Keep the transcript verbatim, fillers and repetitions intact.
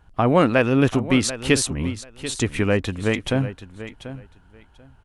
I won't let the little beast kiss me, stipulated Victor.